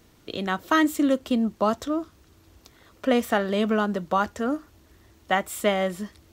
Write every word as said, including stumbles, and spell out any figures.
in a fancy looking bottle. Place a label on the bottle that says